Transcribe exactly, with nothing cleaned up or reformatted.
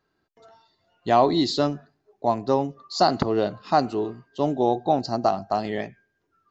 姚义生，广东汕头人，汉族，中国共产党党员。